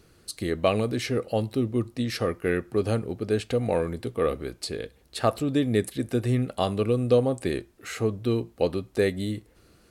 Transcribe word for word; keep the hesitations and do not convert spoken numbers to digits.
কে বাংলাদেশের অন্তর্বর্তী সরকারের প্রধান উপদেষ্টা মনোনীত করা হয়েছে। ছাত্রদের নেতৃত্বাধীন আন্দোলন দমাতে সদ্য পদত্যাগী